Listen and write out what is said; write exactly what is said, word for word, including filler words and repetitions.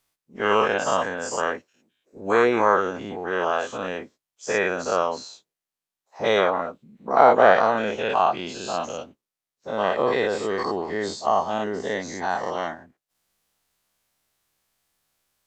You're um, it's like way harder than people realize when they say to themselves, hey, I want to, right, right, I want to hit pop beat or something. They're like, okay, that's really cool. Here's a hundred things you have to learn.